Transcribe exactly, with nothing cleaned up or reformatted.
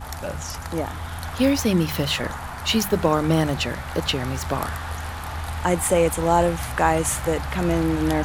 That's... Yeah. Here's Amy Fisher. She's the bar manager at Jeremy's Bar. I'd say it's a lot of guys that come in and they're